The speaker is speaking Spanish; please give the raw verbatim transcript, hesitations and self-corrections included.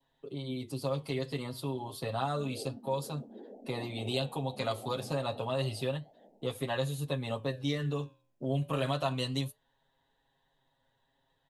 y tú sabes que ellos tenían su senado y esas cosas que dividían como que la fuerza de la toma de decisiones y al final eso se terminó perdiendo. Hubo un problema también de